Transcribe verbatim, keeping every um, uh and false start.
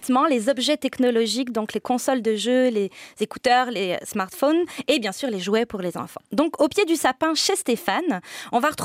les objets technologiques, donc les consoles de jeux, les écouteurs, les smartphones et bien sûr les jouets pour les enfants. Donc au pied du sapin chez Stéphane, on va retrouver